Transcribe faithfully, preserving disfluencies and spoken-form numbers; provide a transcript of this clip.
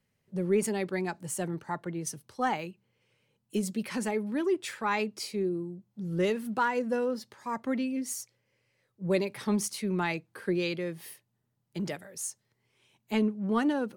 The reason I bring up the seven properties of play is because I really try to live by those properties when it comes to my creative endeavors. And one of